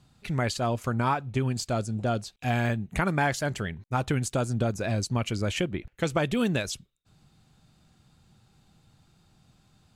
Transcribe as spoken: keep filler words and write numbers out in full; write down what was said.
myself for not doing studs and duds and kind of max entering, not doing studs and duds as much as I should be. Because by doing this,